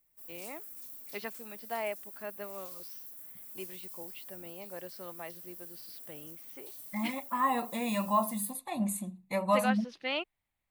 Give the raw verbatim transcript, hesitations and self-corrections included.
E eu já fui muito da época dos livros de coach também, agora eu sou mais do livro do suspense. É, ah, eu, ei, eu gosto de suspense. Eu Você gosto gosta de suspense?